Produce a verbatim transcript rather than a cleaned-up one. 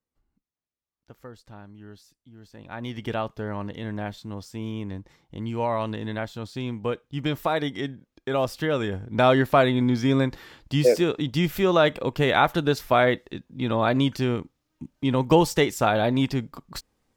the first time you were you were saying I need to get out there on the international scene, and and you are on the international scene, but you've been fighting in, in Australia. Now you're fighting in New Zealand. Do you yes. still do you feel like, okay, after this fight, it, you know, I need to, you know, go stateside. I need to